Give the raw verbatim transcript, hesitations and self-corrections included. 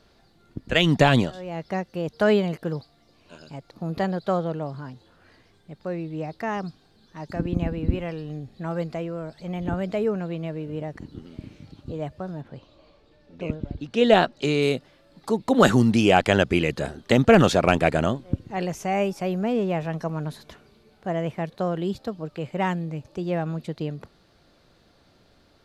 treinta años. Estoy acá, que estoy en el club, Ajá. juntando todos los años. Después viví acá, acá vine a vivir el noventa y uno, en el noventa y uno vine a vivir acá. Y después me fui. ¿Y qué la, eh, cómo es un día acá en la pileta? Temprano se arranca acá, ¿no? A las seis, seis y media ya arrancamos nosotros, para dejar todo listo porque es grande, te lleva mucho tiempo.